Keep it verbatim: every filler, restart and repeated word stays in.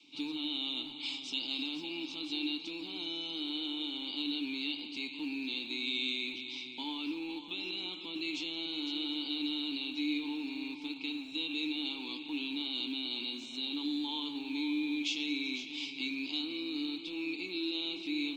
سألهم خزنتها ألم يأتكم نذير قالوا بلى قد جاءنا نذير فكذبنا وقلنا ما نزل الله من شيء إن أنتم إلا في